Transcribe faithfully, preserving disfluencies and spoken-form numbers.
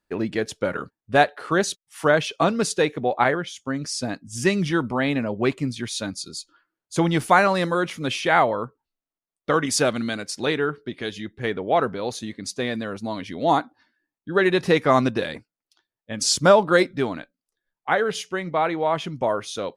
It gets better. That crisp, fresh, unmistakable Irish Spring scent zings your brain and awakens your senses. So when you finally emerge from the shower, thirty-seven minutes later, because you pay the water bill so you can stay in there as long as you want, you're ready to take on the day and smell great doing it. Irish Spring Body Wash and Bar Soap.